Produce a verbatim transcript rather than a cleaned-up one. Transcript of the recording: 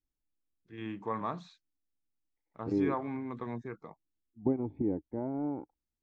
¿Y cuál más? ¿Has ido a Eh, algún otro concierto? bueno, sí, acá